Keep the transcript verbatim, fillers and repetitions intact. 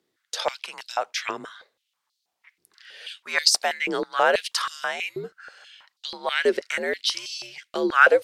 talking about trauma. We are spending a lot of time, a lot of energy, a lot of